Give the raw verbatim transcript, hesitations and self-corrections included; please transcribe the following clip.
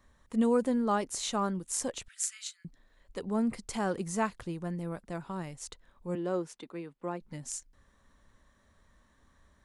The northern lights shone with such precision that one could tell exactly when they were at their highest or lowest degree of brightness.